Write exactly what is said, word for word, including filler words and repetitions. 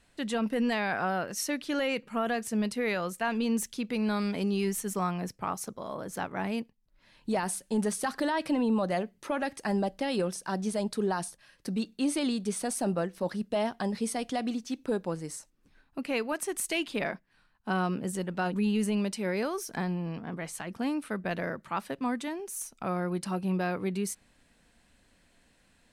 To jump in there, uh, circulate products and materials. That means keeping them in use as long as possible. Is that right? Yes. In the circular economy model, products and materials are designed to last, to be easily disassembled for repair and recyclability purposes. Okay, what's at stake here? Um, is it about reusing materials and recycling for better profit margins? Or are we talking about reducing